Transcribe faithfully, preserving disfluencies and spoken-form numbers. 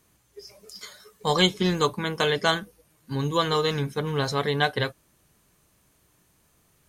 Hogei film dokumentaletan munduan dauden infernu lazgarrienak erakusten dituzte.